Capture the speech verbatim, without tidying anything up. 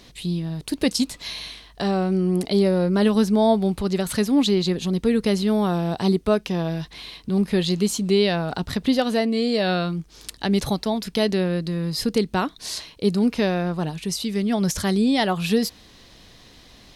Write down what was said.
depuis euh, toute petite. Euh, et euh, malheureusement, bon, pour diverses raisons, j'ai, j'ai, j'en ai pas eu l'occasion euh, à l'époque. Euh, donc, euh, j'ai décidé, euh, après plusieurs années, euh, à mes trente ans en tout cas, de, de sauter le pas. Et donc, euh, voilà, je suis venue en Australie. Alors, je